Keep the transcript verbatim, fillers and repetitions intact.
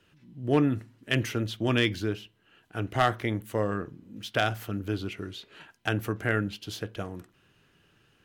one entrance, one exit, and parking for staff and visitors, and for parents to sit down.